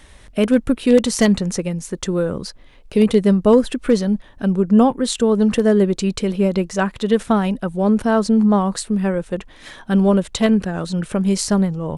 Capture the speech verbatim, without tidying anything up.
Edward procured a sentence against the two earls, committed them both to prison, and would not restore them to their liberty till he had exacted a fine of one thousand marks from Hereford, and one of ten thousand from his son-in-law.